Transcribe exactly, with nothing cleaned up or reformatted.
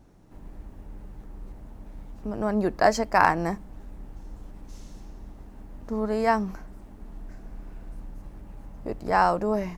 มันวันหยุดราชการนะดูหรือยังหยุดยาวด้วย